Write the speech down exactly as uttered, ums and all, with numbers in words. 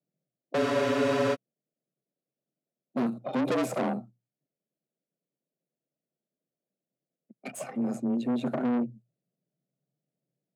あ、本当ですか？助かります。めちゃめちゃ、あの